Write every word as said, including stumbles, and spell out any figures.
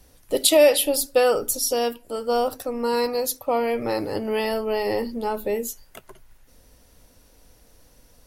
The church was built to serve the local miners, quarrymen and railway navvies.